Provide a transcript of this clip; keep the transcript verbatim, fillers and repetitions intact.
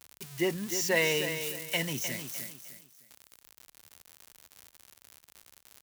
It didn't, didn't say, say anything. anything.